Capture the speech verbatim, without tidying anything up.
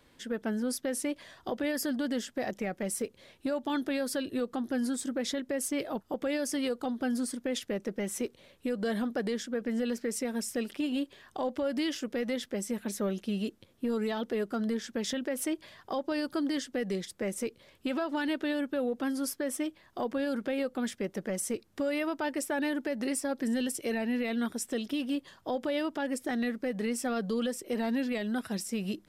रुपए पचास पैसे او په یو سل دوه دیرش روپے اتیا پیسې. یو پاوند په یو سل یو کم پنځوس روپے شل پیسې او په یو سل یو کم پنځوس روپے شپږ پیسې. یو درهم په دیرش روپے پنځلس پیسې غسل کیږي او په دیرش روپے دیرش پیسې خرڅول کیږي. یو ریال په یو کم دیرش روپے شل پیسې او په یو کم دیرش روپے دیرش پیسې. یو افغانۍ په یو روپے و پنځوس پیسې او په یو روپے یو کم شپږ پیسې. په یو پاکستاني روپے درې سوه پنځلس ایرانی ریال نه خرڅل کیږي او په یو پاکستاني روپے درې سوه دولس ایرانی ریال نه خرڅيږي.